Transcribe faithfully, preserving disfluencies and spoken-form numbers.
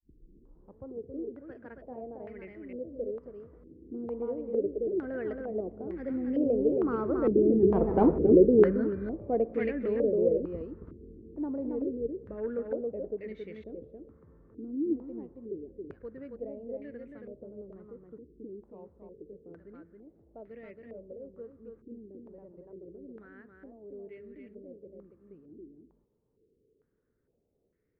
അപ്പം ഇത് കറക്റ്റ് ആയെന്ന് അറിയാൻ വേണ്ടിയിട്ട് ചെറിയ ചെറിയ മാവിൻ്റെ ഒരു ഇത് എടുത്തിട്ട് നമ്മൾ വെള്ളത്തിൽ നോക്കാം. അത് മുങ്ങിയില്ലെങ്കിൽ മാവ് റെഡിയായി അർത്ഥം. പടക്കുള്ള ഡോ റെഡിയായി. നമ്മളിനി ഒരു ബൗളിലോട്ട് എടുത്തതിന് ശേഷം നന്നായിട്ട് മിക്സ് ചെയ്യാം. പൊതുവെ ഗ്രൈൻഡറിൽ ഇടുന്ന സമയത്താണ് നന്നായിട്ട് ക്രിസ്പി സോഫ്റ്റ് ആയിട്ട് അതിന് പകരമായിട്ട് നമ്മൾ മിക്സിങ് ഉണ്ടാക്കുന്നത് മാക്സിമം ഒരു രണ്ട് മിനിറ്റ് നേരത്തേക്ക് മിക്സ് ചെയ്യാം.